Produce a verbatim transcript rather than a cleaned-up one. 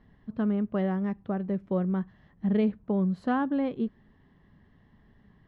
también puedan actuar de forma responsable y